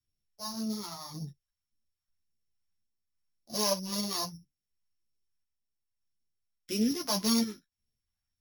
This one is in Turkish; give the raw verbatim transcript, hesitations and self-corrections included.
Hmm. Oha. Benim de babam